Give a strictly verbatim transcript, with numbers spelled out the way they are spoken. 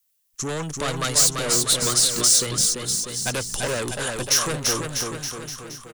Drawn by my spells must descend, and Apollo a tremble.